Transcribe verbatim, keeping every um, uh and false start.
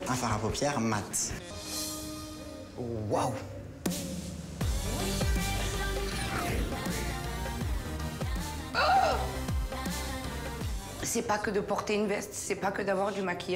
Un fard à paupières mat. Waouh! C'est pas que de porter une veste, c'est pas que d'avoir du maquillage.